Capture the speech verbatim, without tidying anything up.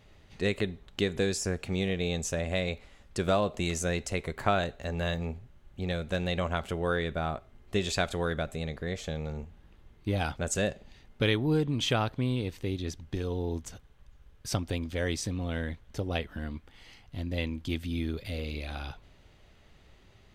they could give those to the community and say, hey, develop these. They take a cut, and then, you know, then they don't have to worry about, they just have to worry about the integration, and yeah, that's it. But it wouldn't shock me if they just build something very similar to Lightroom and then give you a, uh,